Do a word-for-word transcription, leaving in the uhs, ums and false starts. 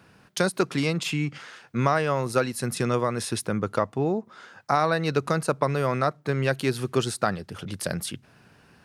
Często klienci mają zalicencjonowany system backupu, ale nie do końca panują nad tym, jakie jest wykorzystanie tych licencji.